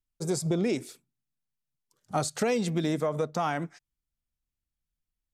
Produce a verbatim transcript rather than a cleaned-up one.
this belief, a strange belief of the time,